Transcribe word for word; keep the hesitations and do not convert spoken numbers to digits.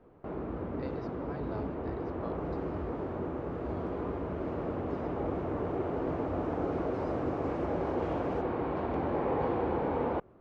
It is my love that is bound.